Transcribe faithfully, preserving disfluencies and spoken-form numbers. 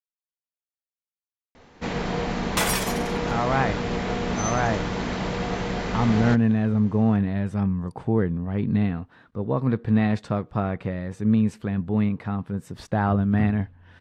All right. All right. I'm learning as I'm going, as I'm recording right now. But welcome to Panache Talk Podcast. It means flamboyant confidence of style and manner.